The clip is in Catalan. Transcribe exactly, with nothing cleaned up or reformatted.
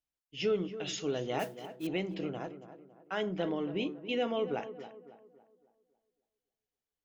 Juny assolellat i ben tronat, any de molt vi i de molt blat.